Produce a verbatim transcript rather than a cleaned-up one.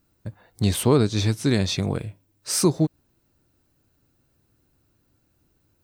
你所有的这些自恋行为似乎